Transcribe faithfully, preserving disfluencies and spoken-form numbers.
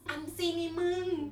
อันซีนี่มึง